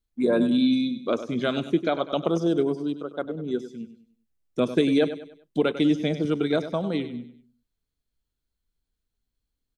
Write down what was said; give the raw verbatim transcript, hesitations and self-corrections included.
E ali, assim, já não ficava tão prazeroso ir para academia, assim. Então você ia por aquele senso de obrigação mesmo.